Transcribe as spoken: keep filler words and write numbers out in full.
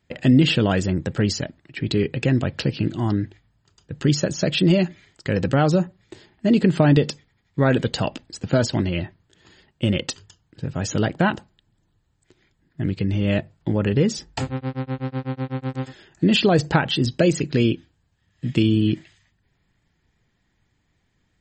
initializing the preset, which we do again by clicking on the preset section here. Let's go to the browser, and then you can find it right at the top. It's the first one here, init. So if I select that, then we can hear what it is. Initialized patch is basically the